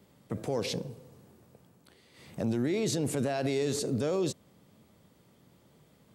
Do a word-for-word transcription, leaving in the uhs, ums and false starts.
proportion. And the reason for that is those